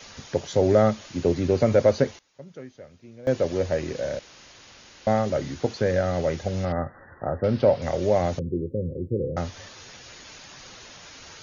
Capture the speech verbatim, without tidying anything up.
毒素啦，而導致到身體不適。咁最常見嘅咧就會係誒啊，例如腹瀉啊、胃痛啊、啊想作嘔啊，甚至乎都嘔出嚟啦。